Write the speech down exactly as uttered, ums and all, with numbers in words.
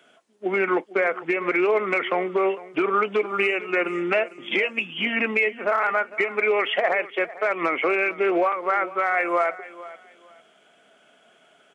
Uyrlukta demir yoluna soňda dürlü dürlü yerlerinde jemi yirmi yedi tane demir yol şäher çetlerle şo ýerde wagzay var.